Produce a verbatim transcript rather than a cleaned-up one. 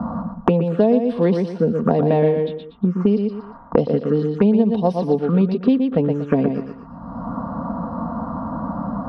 been so fresh since my marriage, he said, that it has been impossible for me to keep things straight.